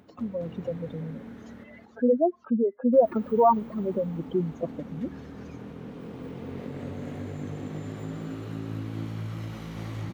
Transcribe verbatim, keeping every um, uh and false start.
한번 기자들은. 그래서 그게 그게 약간 도로아미탕에 대한 느낌이 있었거든요.